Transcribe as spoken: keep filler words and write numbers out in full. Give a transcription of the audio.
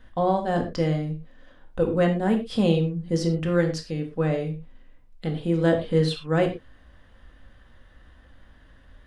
all that day, but when night came, his endurance gave way, and he let his right